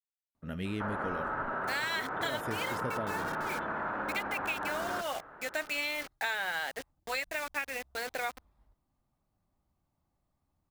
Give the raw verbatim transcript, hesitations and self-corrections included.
Un amiguín muy color. Ah, gracias esta tarde. Fíjate que yo, yo también uh, voy a trabajar y después del trabajo